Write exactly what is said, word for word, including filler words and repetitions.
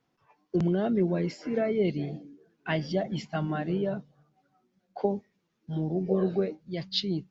umwami wa Isirayeli ajya i Samariya ko mu rugo rwe yacitse